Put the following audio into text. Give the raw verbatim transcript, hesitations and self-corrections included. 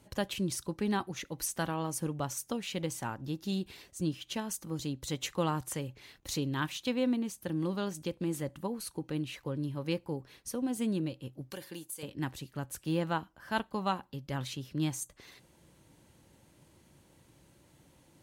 Adaptační skupina už obstarala zhruba sto šedesát dětí, z nich část tvoří předškoláci. Při návštěvě ministr mluvil s dětmi ze dvou skupin školního věku. Jsou mezi nimi i uprchlíci, například z Kyjeva, Charkova i dalších měst.